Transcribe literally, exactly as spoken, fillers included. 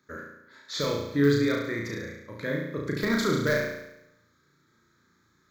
So here's the update today, okay? Look, the cancer is bad.